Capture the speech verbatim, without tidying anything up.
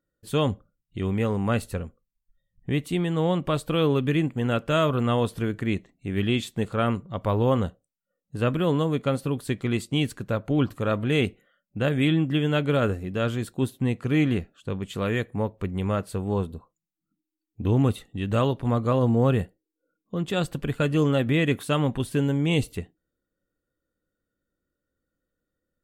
отцом и умелым мастером. Ведь именно он построил лабиринт Минотавра на острове Крит и величественный храм Аполлона, изобрел новые конструкции колесниц, катапульт, кораблей, да вилен для винограда и даже искусственные крылья, чтобы человек мог подниматься в воздух. Думать, Дедалу помогало море. Он часто приходил на берег в самом пустынном месте,